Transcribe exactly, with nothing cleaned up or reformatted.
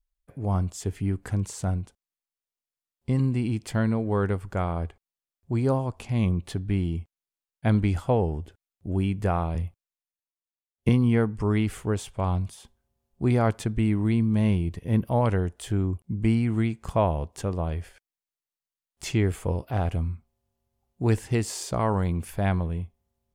once if you consent. In the eternal Word of God, we all came to be, and behold, we die. In your brief response, we are to be remade in order to be recalled to life. Tearful Adam, with his sorrowing family,